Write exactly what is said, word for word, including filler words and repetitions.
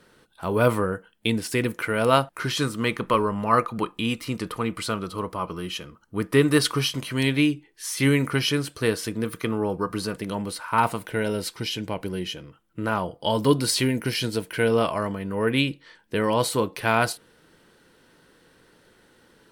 However, in the state of Kerala, Christians make up a remarkable eighteen to twenty percent of the total population. Within this Christian community, Syrian Christians play a significant role, representing almost half of Kerala's Christian population. Now, although the Syrian Christians of Kerala are a minority, they are also a caste